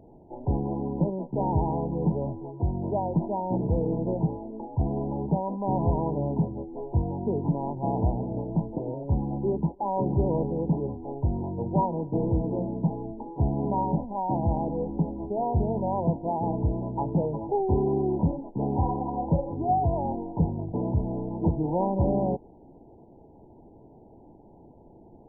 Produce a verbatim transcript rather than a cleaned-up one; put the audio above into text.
Inside is a right time, baby. Come on and take my heart. It's all yours if you want it, baby. My heart is tearing all apart. I say, ooh, yeah. If you want it.